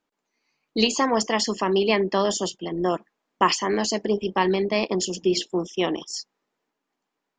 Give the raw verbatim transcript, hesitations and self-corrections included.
Lisa muestra a su familia en todo su esplendor, basándose principalmente en sus disfunciones.